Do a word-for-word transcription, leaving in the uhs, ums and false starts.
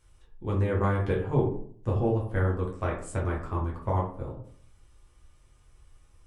When they arrived at Hope, the whole affair looked like semi-comic vaudeville.